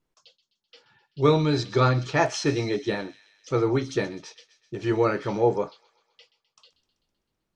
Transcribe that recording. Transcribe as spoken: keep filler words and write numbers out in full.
Wilma's gone cat-sitting again for the weekend, if you want to come over.